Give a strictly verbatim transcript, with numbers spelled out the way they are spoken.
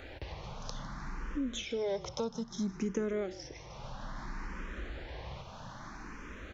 Джо, кто такие пидорасы?